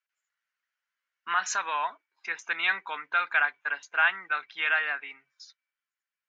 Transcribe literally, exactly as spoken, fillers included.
Massa bo, si es tenia en compte el caràcter estrany del qui era allà dins.